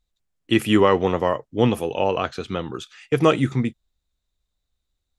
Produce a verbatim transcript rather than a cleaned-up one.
if you are one of our wonderful all access members. If not, you can be